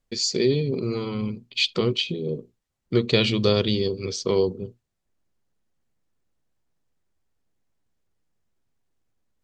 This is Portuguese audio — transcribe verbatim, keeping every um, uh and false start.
Ser uma estante meio que ajudaria nessa obra.